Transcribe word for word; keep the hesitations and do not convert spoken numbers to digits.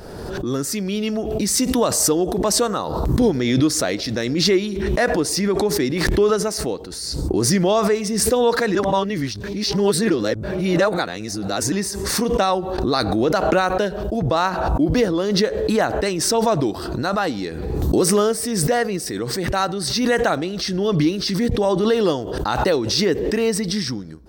Lance mínimo e situação ocupacional. Por meio do site da M G I, é possível conferir todas as fotos. Os imóveis estão localizados no Zirolé, Iraugaranhas das Ilhas, Frutal, Lagoa da Prata, Ubá, Uberlândia e até em Salvador, na Bahia. Os lances devem ser ofertados diretamente no ambiente virtual do leilão até o dia treze de junho.